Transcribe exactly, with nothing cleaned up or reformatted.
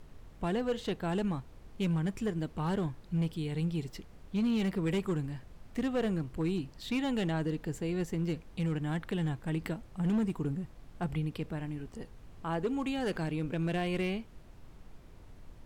பல வருஷ காலமா என் மனத்துல இருந்த பாரம் இன்னைக்கு இறங்கிருச்சு. இனி எனக்கு விடை கொடுங்க. திருவரங்கம் போய் ஸ்ரீரங்கநாதருக்கு சேவை செஞ்சு என்னோட நாட்களை நான் கழிக்க அனுமதி கொடுங்க அப்படின்னு கேட்பார் அனிருத்தர். அது முடியாத காரியம் பிரம்மராயரே.